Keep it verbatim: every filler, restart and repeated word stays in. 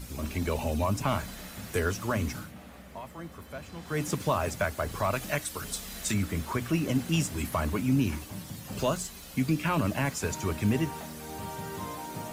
one can go home on time. There's Grainger, offering professional-grade supplies backed by product experts so you can quickly and easily find what you need. Plus, you can count on access to a committed